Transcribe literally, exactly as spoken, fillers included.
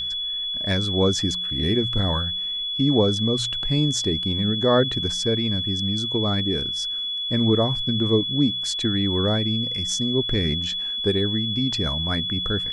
As was his creative power, he was most painstaking in regard to the setting of his musical ideas, and would often devote weeks to rewriting a single page that every detail might be perfect.